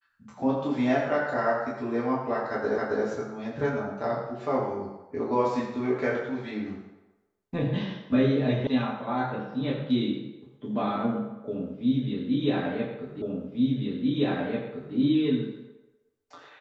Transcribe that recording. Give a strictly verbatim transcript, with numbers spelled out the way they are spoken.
Quando tu vier para cá, que tu lê uma placa de- dessa, não entra não, tá? Por favor. Eu gosto de tu, eu quero tu vivo. Mas aí tem a placa assim, é porque o tubarão convive ali, a época deles,